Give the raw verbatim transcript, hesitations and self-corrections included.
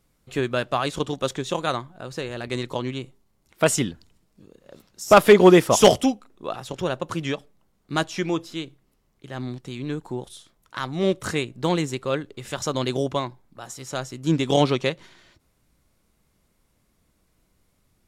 Que, bah, pareil, il se retrouve parce que si on regarde, hein, vous savez, elle a gagné le Cornulier. Facile. Pas fait gros d'efforts. Surtout, voilà, surtout, elle n'a pas pris dur. Mathieu Mottier, il a monté une course, a montré dans les écoles et faire ça dans les groupes un, bah, c'est ça, c'est digne des grands jockeys.